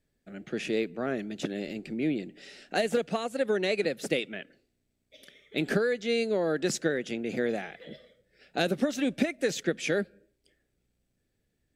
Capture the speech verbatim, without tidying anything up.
I appreciate Brian mentioning it in communion. Uh, is it a positive or negative statement? Encouraging or discouraging to hear that? Uh, the person who picked this scripture